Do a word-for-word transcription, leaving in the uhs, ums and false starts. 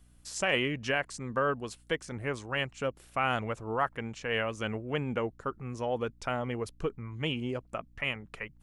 Say, Jackson Bird was fixin' his ranch up fine with rocking chairs and window curtains all the time he was puttin' me up the pancake